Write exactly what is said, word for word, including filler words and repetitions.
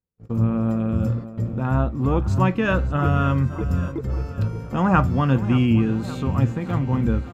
But that looks like it. Um, I only have one of these, so I think I'm going to